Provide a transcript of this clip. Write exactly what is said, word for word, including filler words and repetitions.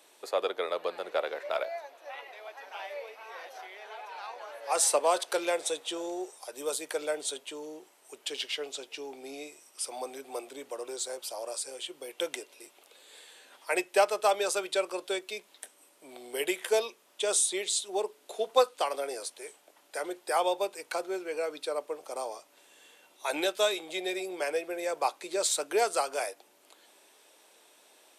सादर करणं बंधनकारक असणार आहे। आज समाज कल्याण सचिव, आदिवासी कल्याण सचिव, उच्च शिक्षण सचिव, मी, संबंधित मंत्री बडोले साहेब, सावरा साहेब अशी बैठक घेतली आणि त्यात आता आम्ही असा विचार करतोय की मेडिकलच्या सीट्सवर खूपच ताणदाणी असते, त्यामुळे त्याबाबत एखाद वेळेस वेगळा विचार आपण करावा। अन्यथा इंजिनिअरिंग, मॅनेजमेंट या बाकीच्या सगळ्या जागा आहेत